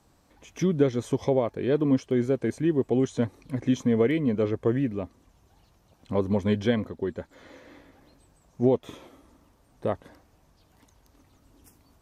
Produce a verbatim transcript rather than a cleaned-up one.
Чуть-чуть даже суховато. Я думаю, что из этой сливы получится отличное варенье, даже повидло. Возможно, и джем какой-то. Вот. Так.